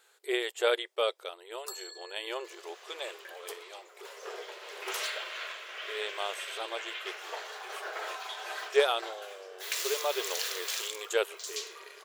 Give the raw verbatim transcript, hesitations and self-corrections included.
えー、チャーリー・パーカーのよんじゅうごねんよんじゅうろくねんのよんきょくでした。えー、まあ凄まじい曲ですね。であのー、それまでのスイングジャズで